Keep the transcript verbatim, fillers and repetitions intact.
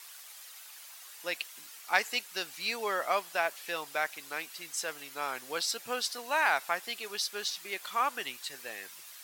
like, I think the viewer of that film back in nineteen seventy-nine was supposed to laugh. I think it was supposed to be a comedy to them.